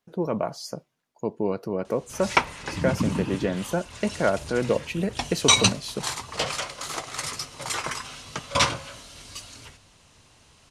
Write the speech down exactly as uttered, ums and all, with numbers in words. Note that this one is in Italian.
Statura bassa, corporatura tozza, scarsa intelligenza e carattere docile e sottomesso.